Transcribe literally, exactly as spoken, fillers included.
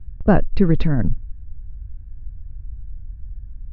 But to return.